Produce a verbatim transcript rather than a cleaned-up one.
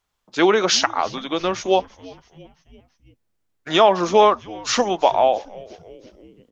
结果这个傻子就跟他说：“你要是说吃不饱，